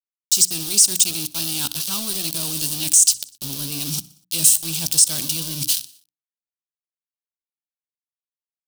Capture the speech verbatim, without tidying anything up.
she's been researching and finding out how we're going to go into the next millennium if we have to start dealing